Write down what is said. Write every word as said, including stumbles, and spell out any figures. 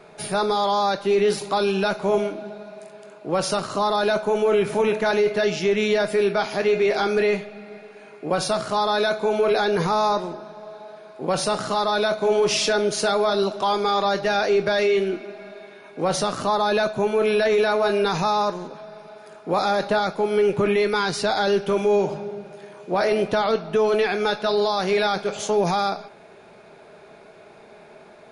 الثمرات رزقا لكم وسخر لكم الفلك لتجري في البحر بأمره وسخر لكم الأنهار وسخر لكم الشمس والقمر دائبين وسخر لكم الليل والنهار وآتاكم من كل ما سألتموه وإن تعدوا نعمة الله لا تحصوها